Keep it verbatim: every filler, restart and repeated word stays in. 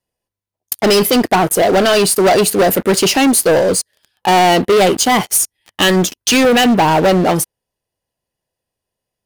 I mean, think about it. When I used to work, I used to work for British Home Stores, uh, B H S. And do you remember when I was